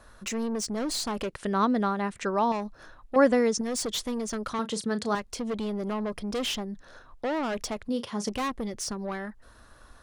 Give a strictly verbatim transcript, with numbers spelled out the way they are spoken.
Dream is no psychic phenomenon after all, or there is no such thing as unconscious mental activity in the normal condition, or our technique has a gap in it somewhere.